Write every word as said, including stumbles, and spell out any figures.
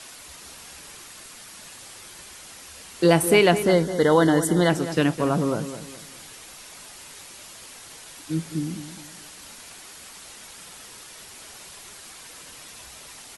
La sé, la sé, pero bueno, decime las opciones por las dudas. Ujú.